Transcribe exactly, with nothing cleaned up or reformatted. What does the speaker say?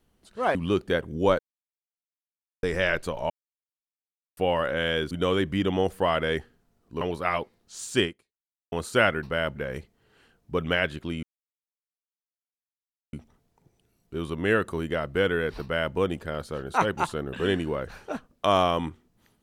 Right. You looked at what they had to offer as far as, we know they beat them on Friday. LeBron was out sick on Saturday, bad day, but magically it was a miracle he got better at the Bad Bunny concert in Staples Center. But anyway, um,